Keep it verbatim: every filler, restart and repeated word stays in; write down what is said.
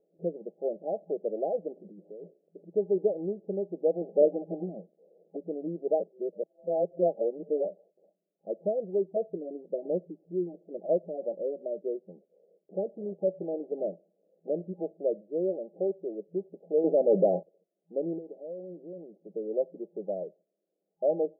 because of the foreign passport that allows them to do so. It's because they don't need to make the devil's bargain for me. They can leave without this or however they want. I translate testimonies by most experience from an archive on Arab migration. Twenty new testimonies a month. Many people fled jail and torture with just the clothes on their backs. Many made harrowing journeys that they were lucky to survive. Almost